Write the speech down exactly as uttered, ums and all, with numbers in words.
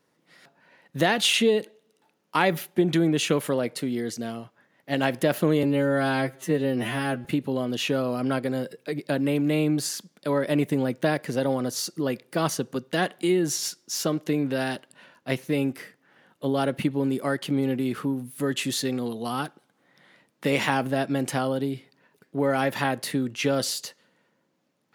That shit, I've been doing the show for like two years now, and I've definitely interacted and had people on the show. I'm not going to uh, name names or anything like that because I don't want to like gossip, but that is something that I think a lot of people in the art community who virtue signal a lot, they have that mentality where I've had to just